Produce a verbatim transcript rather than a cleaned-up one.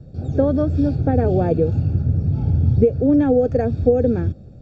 Todos los paraguayos, de una u otra forma,